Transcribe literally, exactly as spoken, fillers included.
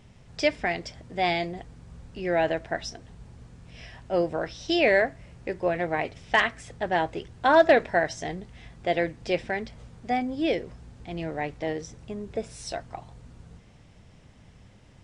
different than your other person. Over here, you're going to write facts about the other person that are different than you, and you'll write those in this circle.